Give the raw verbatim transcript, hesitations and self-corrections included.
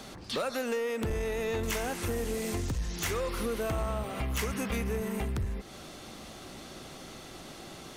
बदले में मैं तेरे जो खुदा खुद भी दे।